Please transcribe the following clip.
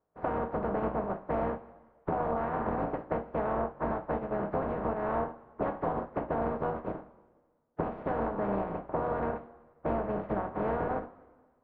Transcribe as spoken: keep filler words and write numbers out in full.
Fala tudo bem com você? Olá, muito especial à nossa juventude rural e a todos que estão nos ouvindo. Me chamo Daniele Cora, tenho vinte e nove anos,